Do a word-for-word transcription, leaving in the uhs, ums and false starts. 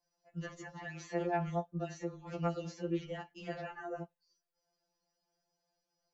Bertzenari Serrano va ser governador de Sevilla i a Granada.